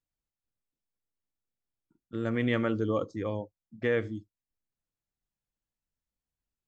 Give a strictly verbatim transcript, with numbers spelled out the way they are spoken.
لامين يامال دلوقتي اه جافي.